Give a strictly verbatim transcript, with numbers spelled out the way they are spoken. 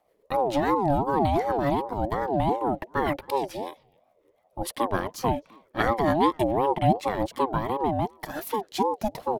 अनजान लोगों ने हमारे गोदाम में लूटपाट की थी। उसके बाद से आज हमें इन्वेंटरी चार्ज के बारे में मैं काफी चिंतित हूँ।